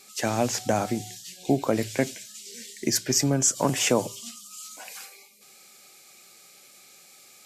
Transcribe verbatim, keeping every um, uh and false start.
Charles Darwin, who collected specimens on shore.